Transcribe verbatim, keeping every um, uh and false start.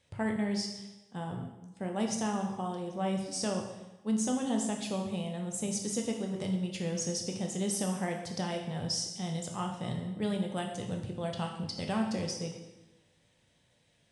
partners, um, for lifestyle and quality of life. So when someone has sexual pain, and let's say specifically with endometriosis, because it is so hard to diagnose and is often really neglected when people are talking to their doctors, they